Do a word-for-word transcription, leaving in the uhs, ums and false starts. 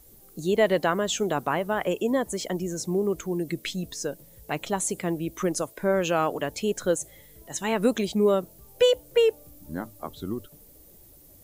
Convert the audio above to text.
Jeder, der damals schon dabei war, erinnert sich an dieses monotone Gepiepse. Bei Klassikern wie Prince of Persia oder Tetris, das war ja wirklich nur Piep, Piep. Ja, absolut.